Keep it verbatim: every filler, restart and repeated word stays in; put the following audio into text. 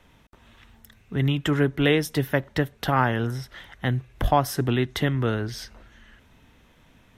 We need to replace defective tiles and possibly timbers.